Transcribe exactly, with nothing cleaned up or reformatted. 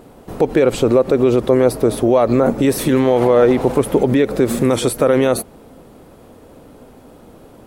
Po pierwsze dlatego, że to miasto jest ładne, jest filmowe i po prostu obiektyw nasze Stare Miasto